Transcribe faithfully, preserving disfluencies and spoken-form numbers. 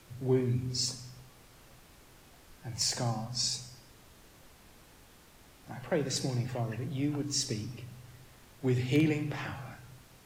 wounds and scars. I pray this morning, Father, that you would speak with healing power